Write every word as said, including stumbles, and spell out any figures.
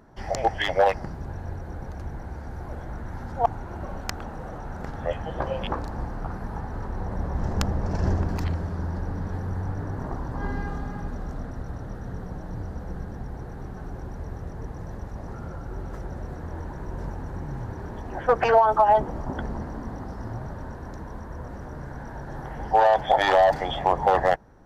I'm with V one. For V one, go ahead. We're on to the office for equipment.